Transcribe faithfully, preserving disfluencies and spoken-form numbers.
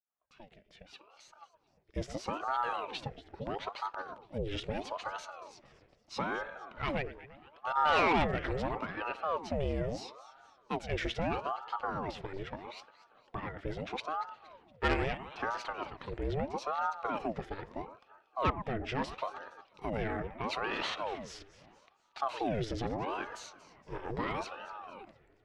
Is to say, I understand the worship and use mental process. So, anyway, uh, that comes on my benefit to me is, it's interesting that I always find it first. Biography is interesting. Anyway, here's a story of how companies make decisions, but I think the fact that oh, they're justified, and they are inspirations, to be used as otherwise, and that is